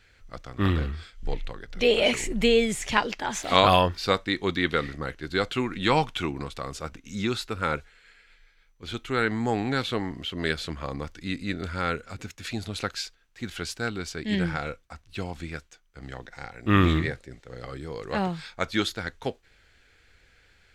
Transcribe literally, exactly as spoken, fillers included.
att han mm. hade våldtagit. Det är, det är iskallt alltså. Ja, ja. Så att det, och det är väldigt märkligt. Jag tror, jag tror någonstans att just den här, och så tror jag det är många som, som är som han, att i, i den här, att det, det finns någon slags tillfredsställelse mm. i det här att jag vet vem jag är. Mm. Ni vet inte vad jag gör. Och ja. att, att just det här kopplet